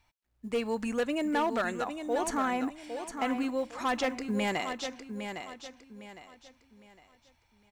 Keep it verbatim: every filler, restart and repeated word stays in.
They will be living in they Melbourne the whole, Melbourne time, the whole time, and we will project, and we will manage. project manage. manage. manage.